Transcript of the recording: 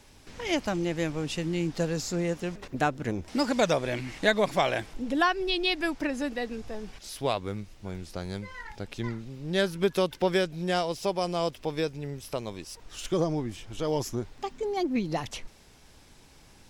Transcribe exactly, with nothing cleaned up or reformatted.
A ja tam nie wiem, bo się nie interesuje tym. Dobrym. No chyba dobrym. Ja go chwalę. Dla mnie nie był prezydentem. Słabym, moim zdaniem. Takim niezbyt odpowiednia osoba na odpowiednim stanowisku. Szkoda mówić, żałosny. Takim jak widać.